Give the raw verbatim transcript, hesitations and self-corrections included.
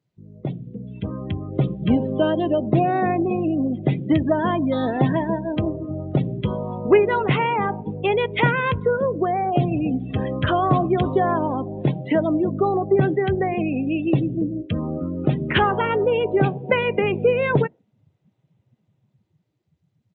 You started a burning desire. We don't have any time to waste. Call your job, tell them you're gonna be delayed. Cause I need you, baby, here with